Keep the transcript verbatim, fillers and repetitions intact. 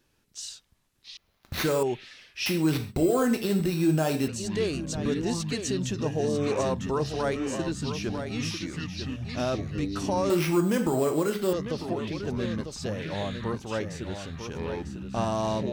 So she was born in the United States, but this gets into the whole uh, birthright citizenship issue. Uh, because remember, what, what does the, the fourteenth Amendment say on birthright citizenship? Um,